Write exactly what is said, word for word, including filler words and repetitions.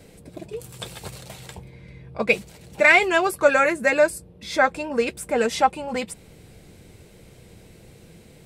¿Está por aquí? Ok, traen nuevos colores de los Shocking Lips, que los Shocking Lips